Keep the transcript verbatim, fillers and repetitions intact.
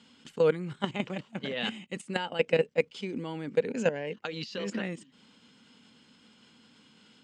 floating by, whatever. Yeah. It's not like a, a cute moment, but it was all right. Are you still It was nice.